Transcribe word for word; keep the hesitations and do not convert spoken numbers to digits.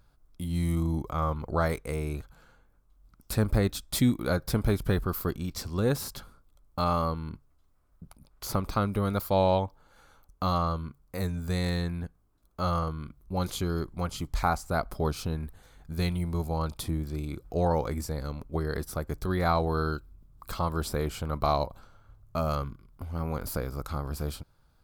you um, write a ten page two a ten page paper for each list um, sometime during the fall, um, and then um, once you're once you pass that portion, then you move on to the oral exam, where it's like a three hour conversation about um, I wouldn't say it's a conversation.